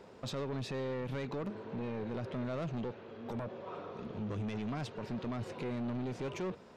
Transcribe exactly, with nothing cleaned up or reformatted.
Pasado con ese récord de, de las toneladas, un dos coma dos y medio más por ciento más que en dos mil dieciocho.